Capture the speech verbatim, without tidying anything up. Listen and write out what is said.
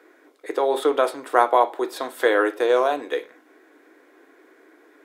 It also doesn't wrap up with some fairy tale ending.